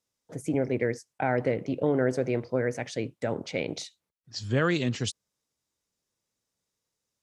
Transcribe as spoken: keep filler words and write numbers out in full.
the senior leaders are the, the owners or the employers actually don't change. It's very interesting.